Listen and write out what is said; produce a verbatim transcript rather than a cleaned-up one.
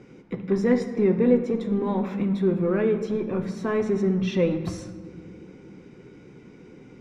It possessed the ability to morph into a variety of sizes and shapes.